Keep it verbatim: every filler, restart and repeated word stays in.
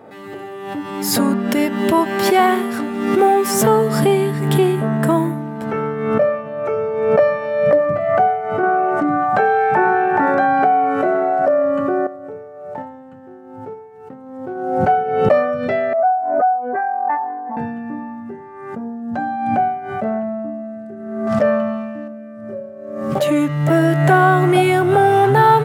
Sous tes paupières, mon sourire qui campe. Tu peux dormir, mon âme,